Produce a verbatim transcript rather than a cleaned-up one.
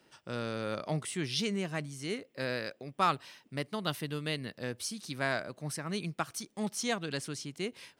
euh, anxieux généralisé. Euh, on parle maintenant d'un phénomène euh, psy qui va concerner une partie entière de la société.